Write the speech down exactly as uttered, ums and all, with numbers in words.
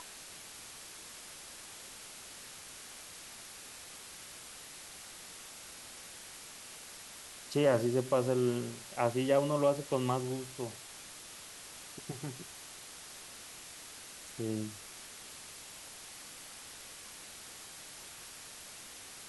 Sí, así se pasa el, así ya uno lo hace con más gusto. Sí.